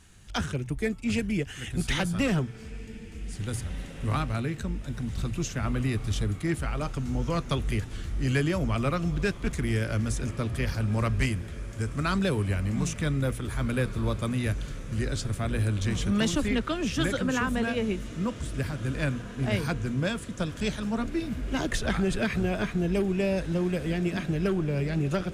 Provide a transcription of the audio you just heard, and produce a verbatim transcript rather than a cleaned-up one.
تاخرت وكانت ايجابيه نتحداهم. سلسة يعاب عليكم انكم ما دخلتوش في عمليه تشابكيه في علاقه بموضوع التلقيح الى اليوم، على الرغم بدات بكري مساله تلقيح المربين، بدات من عام الاول يعني مش كان في الحملات الوطنيه اللي اشرف عليها الجيش التونسي، ما شفناكمش جزء من العمليه هذه، نقص لحد الان الى حد ما في تلقيح المربين. بالعكس احنا احنا احنا لولا لولا يعني احنا لولا يعني ضغط